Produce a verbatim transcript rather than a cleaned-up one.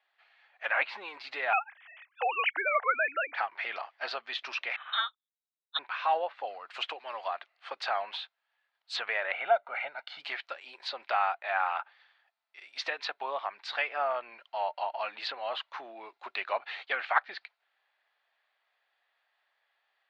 er der ikke sådan en af de der kamp heller? Altså, hvis du skal en power forward, forstår man nu ret, for Towns, så vil jeg da hellere gå hen og kigge efter en, som der er i stand til både at ramme træeren og, og, og ligesom også kunne, kunne dække op. Jeg vil faktisk...